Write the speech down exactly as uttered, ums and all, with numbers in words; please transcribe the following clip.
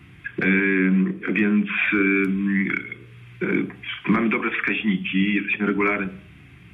Więc mamy dobre wskaźniki, jesteśmy regularni